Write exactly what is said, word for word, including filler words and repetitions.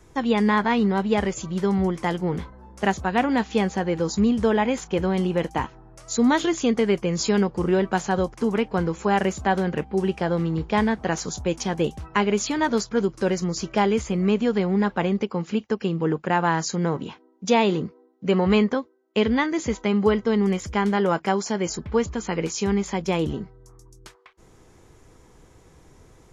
No había nada y no había recibido multa alguna. Tras pagar una fianza de dos mil dólares quedó en libertad. Su más reciente detención ocurrió el pasado octubre cuando fue arrestado en República Dominicana tras sospecha de agresión a dos productores musicales en medio de un aparente conflicto que involucraba a su novia, Yailin. De momento, Hernández está envuelto en un escándalo a causa de supuestas agresiones a Yailin.